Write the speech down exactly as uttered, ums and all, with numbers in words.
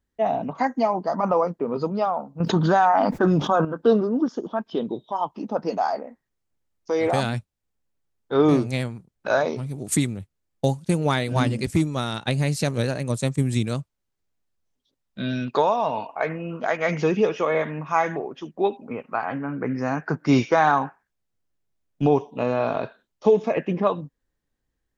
Yeah, nó khác nhau cái ban đầu anh tưởng nó giống nhau, nhưng thực ra ấy, từng phần nó tương ứng với sự phát triển của khoa học kỹ thuật hiện đại đấy. Phê Thế là lắm. anh? Thế là Ừ, nghe đấy. mấy cái bộ phim này. Ồ, thế ngoài ngoài những Ừ. cái phim mà anh hay xem đấy ra anh còn xem phim gì nữa không? Ừ, có anh anh anh giới thiệu cho em hai bộ Trung Quốc hiện tại anh đang đánh giá cực kỳ cao. Một là Thôn Phệ Tinh Không,